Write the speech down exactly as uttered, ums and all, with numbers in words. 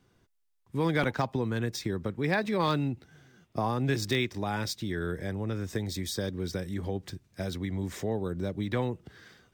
We've only got a couple of minutes here, but we had you on on this date last year, and one of the things you said was that you hoped, as we move forward, that we don't